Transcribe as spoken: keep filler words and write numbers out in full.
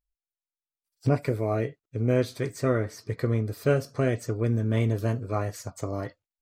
McAvoy emerged victorious, becoming the first player to win the main event via satellite.